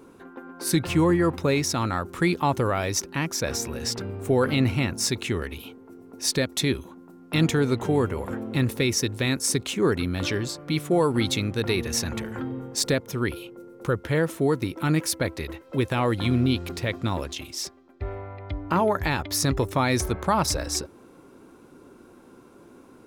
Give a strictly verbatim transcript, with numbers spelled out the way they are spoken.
Secure your place on our pre-authorized access list for enhanced security. Step two. Enter the corridor and face advanced security measures before reaching the data center. Step three. Prepare for the unexpected with our unique technologies. Our app simplifies the process